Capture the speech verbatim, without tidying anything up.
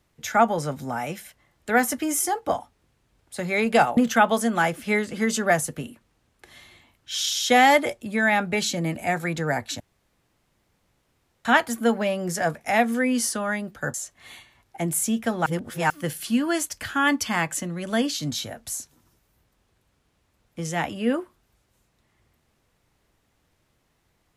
troubles of life, the recipe is simple. So here you go. Any troubles in life, here's, here's your recipe. Shed your ambition in every direction. Cut the wings of every soaring purpose and seek a life with the fewest contacts and relationships. Is that you?